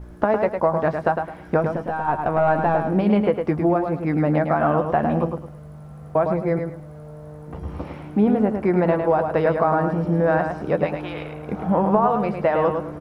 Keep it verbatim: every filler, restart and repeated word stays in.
taitekohdassa, jossa tämä tavallaan tämä menetetty vuosikymmen, joka on ollut tämä niin vuosikymmen, viimeiset kymmenen vuotta, joka on siis myös jotenkin valmistellut